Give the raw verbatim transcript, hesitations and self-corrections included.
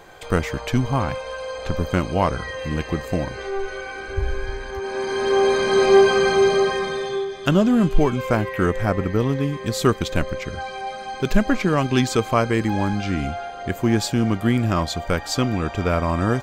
pressure too high to prevent water in liquid form. Another important factor of habitability is surface temperature. The temperature on Gliese five eighty-one G, if we assume a greenhouse effect similar to that on Earth,